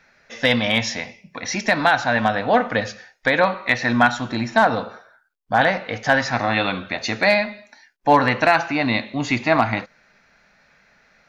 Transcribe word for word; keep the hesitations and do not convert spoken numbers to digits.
C M S. Pues existen más además de WordPress, pero es el más utilizado, ¿vale? Está desarrollado en P H P, por detrás tiene un sistema